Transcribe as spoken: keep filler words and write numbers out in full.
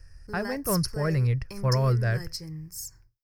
I went on spoiling it for all that. Legends.